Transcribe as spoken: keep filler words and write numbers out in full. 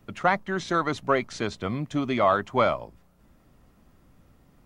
the tractor service brake system to the R twelve.